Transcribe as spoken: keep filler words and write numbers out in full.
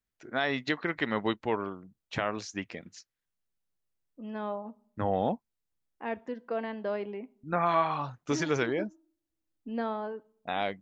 Ay, yo creo que me voy por Charles Dickens. No, No, Arthur Conan Doyle. no, ¿tú sí lo sabías? No, Ah,